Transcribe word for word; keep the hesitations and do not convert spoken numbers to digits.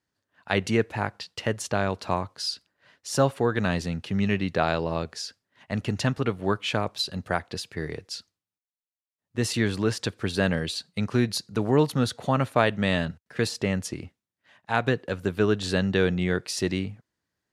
idea-packed TED-style talks, self-organizing community dialogues, and contemplative workshops and practice periods. This year's list of presenters includes the world's most quantified man, Chris Stancy, abbot of the Village Zendo in New York City,